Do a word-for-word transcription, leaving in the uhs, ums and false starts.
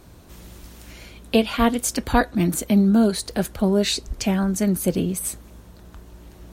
It had its departments in most of Polish towns and cities.